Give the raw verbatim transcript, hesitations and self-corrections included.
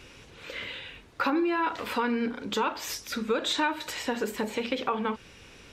Kommen wir von Jobs zu Wirtschaft. Das ist tatsächlich auch noch